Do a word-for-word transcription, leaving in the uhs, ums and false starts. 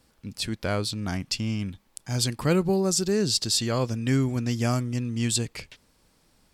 in two thousand nineteen. As incredible as it is to see all the new and the young in music,